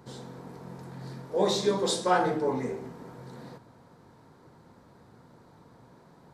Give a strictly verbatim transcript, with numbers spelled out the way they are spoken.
Όχι όπως πάνε οι πολλοί.